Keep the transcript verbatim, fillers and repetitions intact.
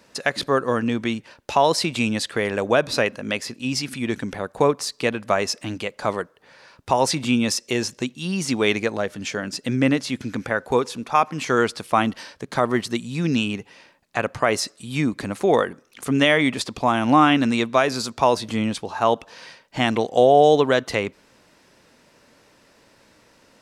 expert or a newbie, Policy Genius created a website that makes it easy for you to compare quotes, get advice, and get covered. Policy Genius is the easy way to get life insurance. In minutes, you can compare quotes from top insurers to find the coverage that you need at a price you can afford. From there, you just apply online, and the advisors of Policy Genius will help handle all the red tape